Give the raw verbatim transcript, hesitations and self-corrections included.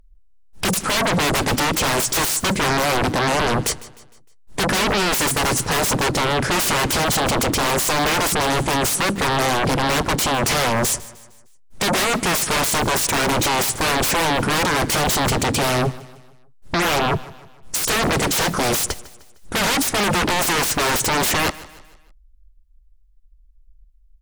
It's probable that the details just slip your mind at the moment. The great news is that it's possible to increase your attention to details so not as many things slip your mind at inopportune times. Develop these four simple strategies for ensuring greater attention to detail. one. Start with a checklist. Perhaps one of the easiest ways to ensure